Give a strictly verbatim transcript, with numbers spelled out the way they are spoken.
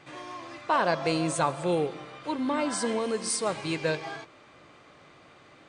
Parabéns, avô, por mais um ano de sua vida.